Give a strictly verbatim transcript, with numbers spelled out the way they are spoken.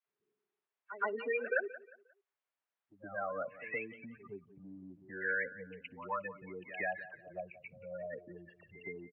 I'm doing good. Now, uh, thank you for being here, and if you want to be a guest like Tara is today,